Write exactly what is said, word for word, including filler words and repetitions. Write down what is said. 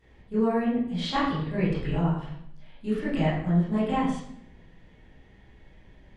You are in a shocking hurry to be off. You forget one of my guests.